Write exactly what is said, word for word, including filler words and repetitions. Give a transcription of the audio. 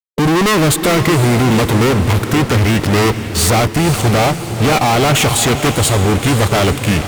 قرون وسطیٰ کے ہندو مت میں بھکتی تحریک نے ذاتی خدا یا اعلیٰ شخصیت کے تصور کی وکالت کی۔